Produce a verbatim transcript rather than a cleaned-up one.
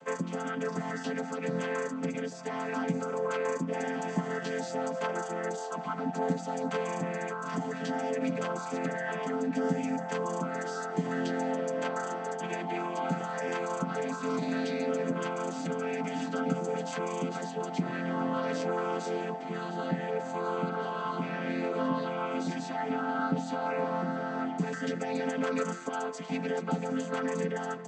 Trying to rise like a fucking nerd, making a start, I ain't go to work, yeah. Hurt yourself at first, I'm popping perks, I ain't there. Hold tight, every ghost here, I'm doing good, you do worse, yeah. I gotta do what I do, crazy, living my own story, I just don't know what to choose. I still trying to watch rules, it feels like a fool. Yeah, you gon' lose, you're so young, so young. Rest of the bang and I don't give a fuck, to keep it up, I can just run it up.